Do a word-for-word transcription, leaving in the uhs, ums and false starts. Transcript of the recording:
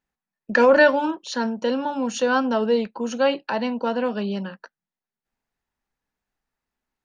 Gaur egun San Telmo museoan daude ikusgai haren koadro gehienak.